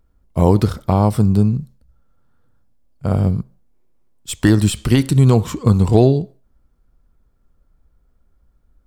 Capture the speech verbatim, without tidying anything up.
ouderavonden. Uh, speelt uw spreken nu nog een rol